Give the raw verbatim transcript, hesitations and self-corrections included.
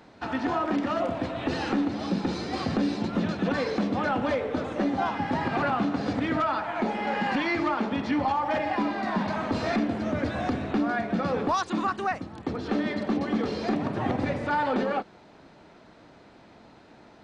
Did you want me to go? Wait, hold on, wait. Hold on. D-Rock. D-Rock, did you already? All right, go. Walter, move out the way. What's your name before you? Okay, Silo, you're up.